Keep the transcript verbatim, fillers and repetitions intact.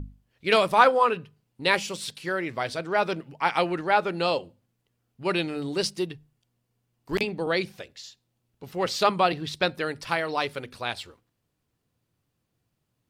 You know, if I wanted national security advice, I'd rather I, I would rather know what an enlisted Green Beret thinks before somebody who spent their entire life in a classroom.